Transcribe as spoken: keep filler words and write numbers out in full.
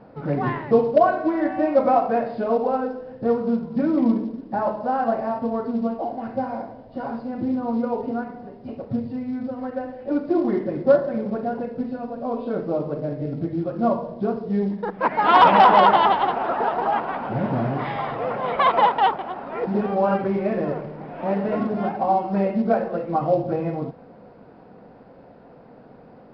Crazy. The one weird thing about that show was there was this dude outside, like afterwards, who was like, "Oh my God, Childish Gambino, yo, can I take a picture of you?" or something like that. It was two weird things. First thing, he was like, "Can I take a picture?" I was like, "Oh sure." So I was like, "Can I get the picture?" He was like, "No, just you." He didn't want to be in it. And then he was like, "Oh man, you got like my whole band was."